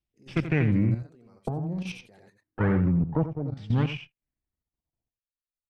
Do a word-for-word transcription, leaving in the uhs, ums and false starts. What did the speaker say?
Duymamıştım yani.